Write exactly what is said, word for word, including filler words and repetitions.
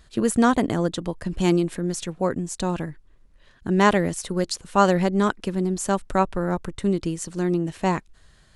She was not an eligible companion for Mister Wharton's daughter, a matter as to which the father had not given himself proper opportunities of learning the fact.